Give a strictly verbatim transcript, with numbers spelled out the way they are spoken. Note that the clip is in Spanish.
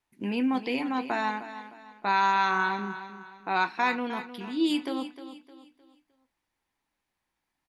Mismo tema para pa, pa bajar unos kilitos.